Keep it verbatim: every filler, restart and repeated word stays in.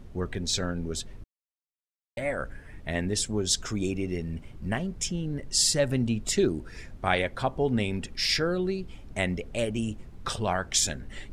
were concerned was air. And this was created in nineteen seventy-two by a couple named Shirley and Eddie Clarkson.